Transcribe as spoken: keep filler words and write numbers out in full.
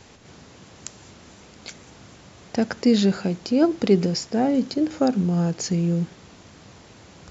так ты же хотел предоставить информацию